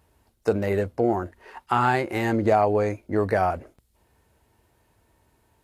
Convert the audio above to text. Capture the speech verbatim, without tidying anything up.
the native born. I am Yahweh your God.